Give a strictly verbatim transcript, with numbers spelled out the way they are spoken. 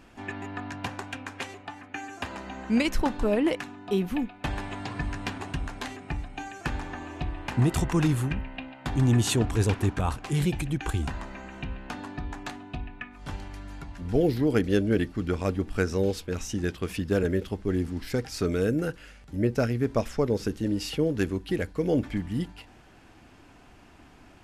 Métropole et vous. Métropole et vous, une émission présentée par Éric Dupri. Bonjour et bienvenue à l'écoute de Radio Présence. Merci d'être fidèle à Métropole et vous chaque semaine. Il m'est arrivé parfois dans cette émission d'évoquer la commande publique.